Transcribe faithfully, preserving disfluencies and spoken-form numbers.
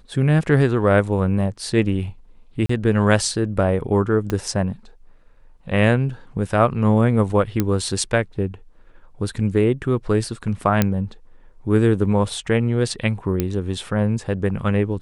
Soon after his arrival in that city, he had been arrested by order of the Senate, and, without knowing of what he was suspected, was conveyed to a place of confinement, whither the most strenuous enquiries of his friends had been unable